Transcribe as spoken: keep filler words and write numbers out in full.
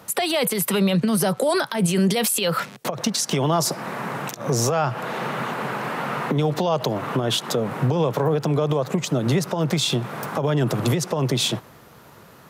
обстоятельствами. Но закон один для всех. Фактически у нас за неуплату, значит, было в этом году отключено две с половиной тысячи абонентов. Две с половиной тысячи.